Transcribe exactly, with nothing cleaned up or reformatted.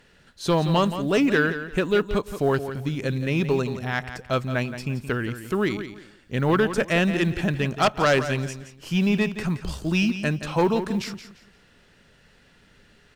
So a month later, Hitler put forth the Enabling Act of nineteen thirty-three. In order to end impending uprisings, he needed complete and total control.